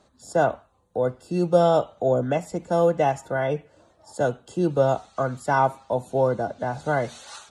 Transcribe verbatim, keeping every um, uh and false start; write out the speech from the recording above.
So, or Cuba or Mexico, that's right. So, Cuba on south of Florida, that's right.